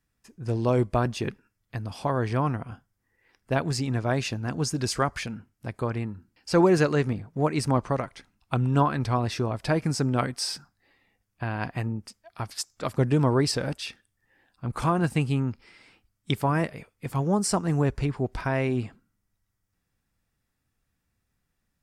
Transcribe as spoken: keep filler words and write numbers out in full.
the low budget and the horror genre, that was the innovation. That was the disruption that got in. So where does that leave me? What is my product? I'm not entirely sure. I've taken some notes uh, and I've I've got to do my research. I'm kind of thinking if I if I want something where people pay